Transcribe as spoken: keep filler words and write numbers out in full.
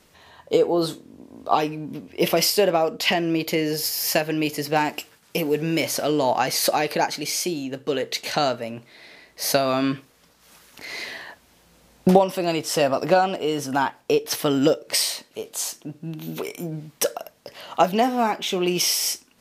It was, I if I stood about ten metres, seven metres back, it would miss a lot. I, I could actually see the bullet curving. So, um, one thing I need to say about the gun is that it's for looks. It's, I've never actually,